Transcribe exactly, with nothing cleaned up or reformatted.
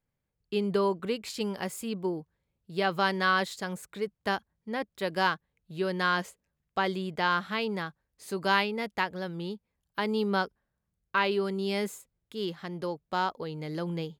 Indo ꯒ꯭ꯔꯤꯛꯁꯤꯡ ꯑꯁꯤꯕꯨ ꯌꯥꯚꯥꯅꯥꯁ ꯁꯪꯁꯀ꯭ꯔꯤꯠꯇ ꯅꯠꯇ꯭ꯔꯒ ꯌꯣꯅꯥꯁ ꯄꯥꯂꯤꯗ ꯍꯥꯏꯅ ꯁꯨꯒꯥꯏꯅ ꯇꯥꯛꯂꯝꯃꯤ, ꯑꯅꯤꯃꯛ ꯑꯥꯏꯑꯣꯅꯤꯌꯟꯁꯀꯤ ꯍꯟꯗꯣꯛꯄ ꯑꯣꯏꯅ ꯂꯧꯅꯩ꯫